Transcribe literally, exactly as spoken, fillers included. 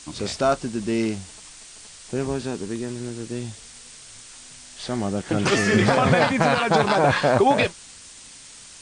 So I started the day. Where was I at the beginning of the day? Some other country. Comunque